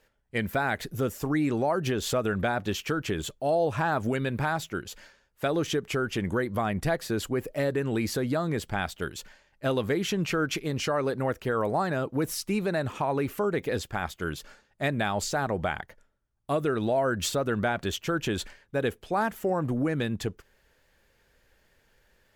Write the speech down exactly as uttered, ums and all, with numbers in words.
In fact, the three largest Southern Baptist churches all have women pastors. Fellowship Church in Grapevine, Texas, with Ed and Lisa Young as pastors. Elevation Church in Charlotte, North Carolina, with Stephen and Holly Furtick as pastors. And now Saddleback. Other large Southern Baptist churches that have platformed women to